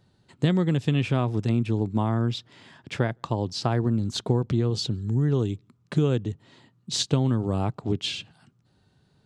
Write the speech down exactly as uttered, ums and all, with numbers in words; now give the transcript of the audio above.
Then we're going to finish off with Angel of Mars, a track called Siren and Scorpio, some really good stoner rock, which